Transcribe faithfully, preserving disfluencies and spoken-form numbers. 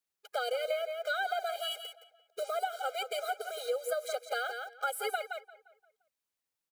कार्यालयात का आला नाहीत? तुम्हाला हवे तेव्हा तुम्ही येऊ जाऊ शकता असे वाटत